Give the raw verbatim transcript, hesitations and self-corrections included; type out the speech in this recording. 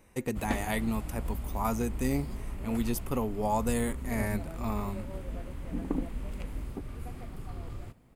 like a diagonal type of closet thing, and we just put a wall there, and um